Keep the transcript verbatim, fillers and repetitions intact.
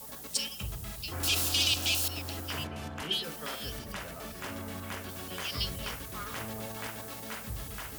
Major project in